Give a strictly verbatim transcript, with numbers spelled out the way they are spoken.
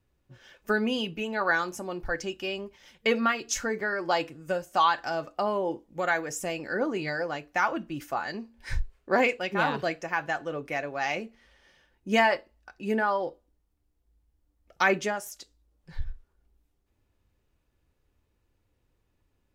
For me, being around someone partaking, it might trigger like the thought of, oh, what I was saying earlier, like that would be fun, right? Like yeah. I would like to have that little getaway. Yet, you know, I just,